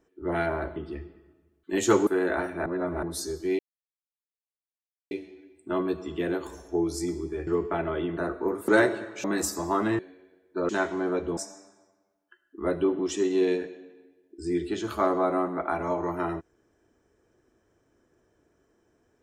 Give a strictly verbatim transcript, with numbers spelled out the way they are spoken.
و میگه نیشابور اهل و موسیقی نام دیگر خوزی بوده. رو بناییم در عرفرک شام اصفهان دار نغمه و دو و دو گوشه زیرکش خاوران و عراق رو هم